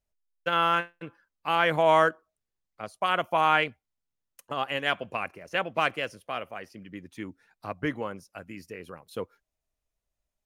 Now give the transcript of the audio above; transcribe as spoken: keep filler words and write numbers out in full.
on iHeart, uh, Spotify, uh, and Apple Podcasts. Apple Podcasts and Spotify seem to be the two uh, big ones uh, these days around. So